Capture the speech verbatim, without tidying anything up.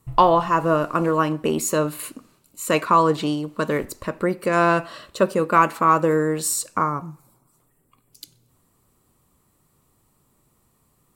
all have a underlying base of psychology, whether it's Paprika, Tokyo Godfathers, um,